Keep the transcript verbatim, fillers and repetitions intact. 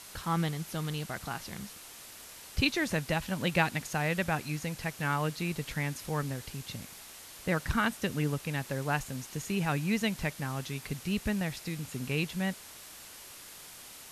common in so many of our classrooms. Teachers have definitely gotten excited about using technology to transform their teaching. They are constantly looking at their lessons to see how using technology could deepen their students' engagement